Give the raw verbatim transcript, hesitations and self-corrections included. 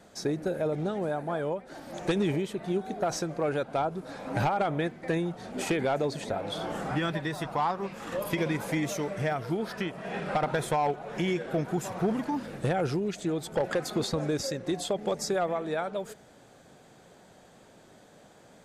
receita ela não é a maior, tendo em vista que o que está sendo projetado raramente tem chegado aos estados. Diante desse quadro, fica difícil reajuste para pessoal e concurso público? Reajuste e outros, qualquer discussão nesse sentido só pode ser avaliada ao